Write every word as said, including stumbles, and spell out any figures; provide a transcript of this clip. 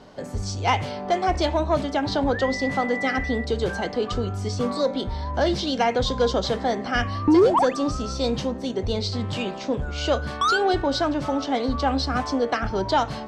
粉丝喜爱，但他结婚后就将生活重心放在家庭，久久才推出一次新作品。而一直以来都是歌手身份的他，最近则惊喜献出自己的电视剧《处女秀》，经微博上就疯传一张杀青的大合照，